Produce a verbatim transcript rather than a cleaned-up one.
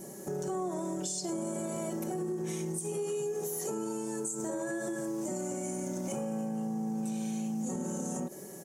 Ton shepherd in fields that